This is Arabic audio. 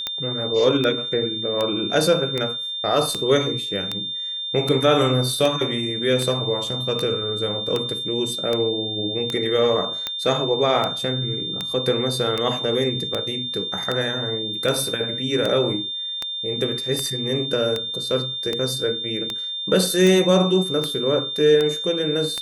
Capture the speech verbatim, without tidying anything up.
أنا بقول لك ال- للأسف إحنا في عصر وحش يعني. ممكن فعلا الصاحب يبيع صاحبه عشان خاطر زي ما أنت قلت فلوس، أو ممكن يبيع صاحبه بقى عشان خاطر مثلا واحدة بنت، فدي بتبقى حاجة يعني كسرة كبيرة قوي. انت بتحس ان انت كسرت كسرة كبيرة. بس برضه في نفس الوقت مش كل الناس